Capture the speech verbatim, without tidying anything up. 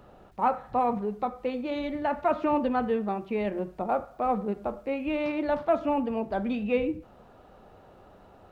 Papa veut pas payer la façon de ma devantière. Papa veut pas payer la façon de mon tablier.